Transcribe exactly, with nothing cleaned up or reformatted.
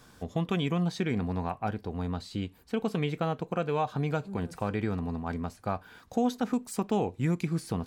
本当にいろんな種類のものがあると思いますし、それこそ身近なところでは歯磨き粉に使われるようなものもありますが、こうしたフッ素と有機フッ素の